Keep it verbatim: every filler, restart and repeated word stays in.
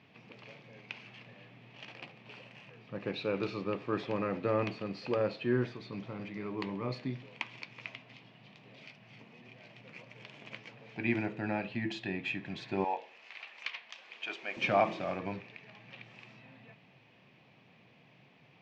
Like I said, this is the first one I've done since last year, so sometimes you get a little rusty. But even if they're not huge steaks, you can still just make chops out of them.